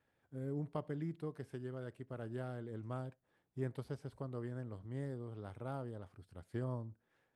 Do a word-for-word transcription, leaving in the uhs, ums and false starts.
eh, un papelito que se lleva de aquí para allá el, el mar, y entonces es cuando vienen los miedos, la rabia, la frustración,